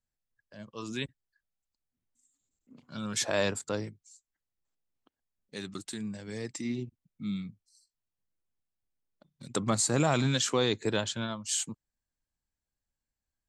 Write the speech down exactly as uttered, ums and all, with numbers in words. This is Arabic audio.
فاهم قصدي؟ انا مش عارف طيب. البروتين النباتي. مم. طب ما تسهلها علينا شوية كده عشان انا مش.